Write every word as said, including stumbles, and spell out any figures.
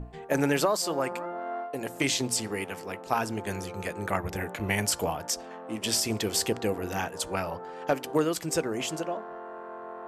And then there's also like an efficiency rate of like plasma guns you can get in Guard with their command squads. You just seem to have skipped over that as well. Have, were those considerations at all?